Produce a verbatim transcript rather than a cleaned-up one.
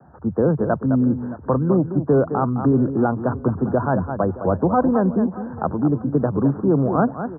kita, tetapi perlu kita ambil langkah pencegahan supaya suatu hari nanti apabila kita dah berusia, Muaz,